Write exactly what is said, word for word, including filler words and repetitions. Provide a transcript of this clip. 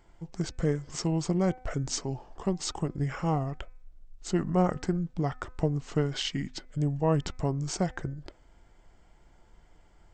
This pencil was a lead pencil, consequently hard, so it marked in black upon the first sheet and in white upon the second.